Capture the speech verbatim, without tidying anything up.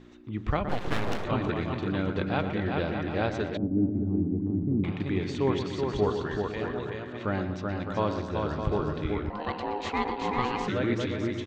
You probably find it comforting to know that after your death, the assets you leave behind to be a source of support for your family, friends, and the causes that are important to you. Legacy reaches